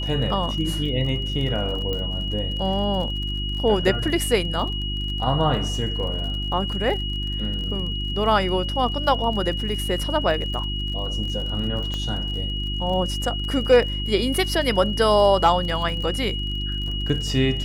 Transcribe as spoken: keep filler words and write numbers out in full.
테넷, 어. T-E-N-E-T라고 영화인데 어, 어 넷플릭스에 있나? 아마 있을 거야. 아 그래? 음. 그럼 너랑 이거 통화 끝나고 한번 넷플릭스에 찾아봐야겠다. 어 진짜 강력 추천할게. 어 진짜? 그게 이제 인셉션이 먼저 나온 영화인 거지? 그치.